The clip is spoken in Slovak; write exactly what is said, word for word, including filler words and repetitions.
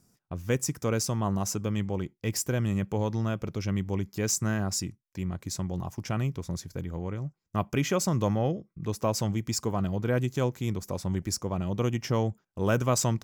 A veci, ktoré som mal na sebe, mi boli extrémne nepohodlné, pretože mi boli tesné, asi tým, aký som bol nafúčaný, to som si vtedy hovoril. No a prišiel som domov, dostal som vypiskované od riaditeľky, dostal som vypiskované od rodičov, ledva som